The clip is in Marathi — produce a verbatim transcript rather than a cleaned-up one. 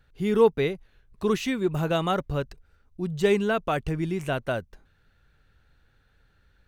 ही रोपे कृषी विभागामार्फत उज्जैनला पाठविली जातात.